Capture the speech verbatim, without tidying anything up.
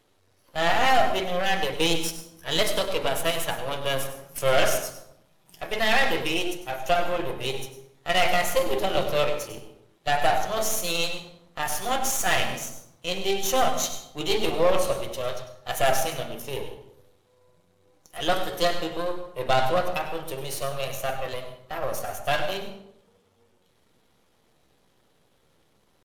I have been around a bit, and let's talk about Science and Wonders first. I've been around a bit, I've traveled a bit, and I can say with all authority that I've not seen as much science in the church, within the walls of the church, as I've seen on the field. I love to tell people about what happened to me somewhere in Sapele. That was outstanding.